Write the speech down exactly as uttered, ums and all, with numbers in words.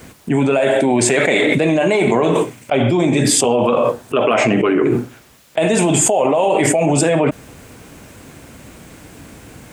you would like to say, okay, then in a neighborhood, I do indeed solve Laplacian equilibrium. And this would follow if one was able